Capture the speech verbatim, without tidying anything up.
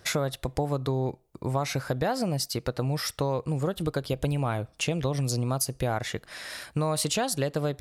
По поводу ваших обязанностей, потому что, ну, вроде бы как я понимаю, чем должен заниматься пиарщик. Но сейчас для этого